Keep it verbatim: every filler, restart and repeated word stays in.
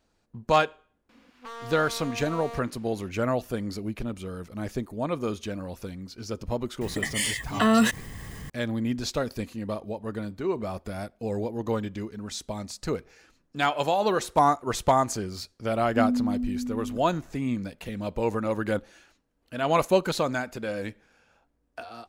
But there are some general principles or general things that we can observe. And I think one of those general things is that the public school system is toxic. Uh. And we need to start thinking about what we're going to do about that or what we're going to do in response to it. Now, of all the respo- responses that I got to my piece, there was one theme that came up over and over again. And I want to focus on that today. Uh,